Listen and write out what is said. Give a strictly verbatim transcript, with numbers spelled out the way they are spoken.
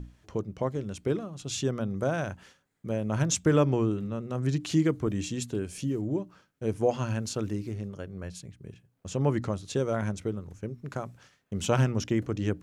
på den pågældende spiller, og så siger man, hvad, hvad når han spiller mod, når, når vi kigger på de sidste fire uger, øh, hvor har han så ligget hen rent matchningsmæssigt? Og så må vi konstatere, at hver gang han spiller nu femten kamp, jamen så er han måske på de her